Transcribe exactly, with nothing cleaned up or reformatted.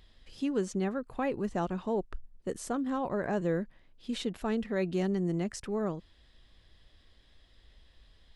He was never quite without a hope that somehow or other he should find her again in the next world.